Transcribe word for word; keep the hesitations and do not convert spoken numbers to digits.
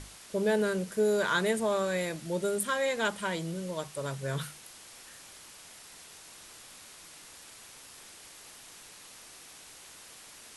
보면은 그 안에서의 모든 사회가 다 있는 것 같더라고요.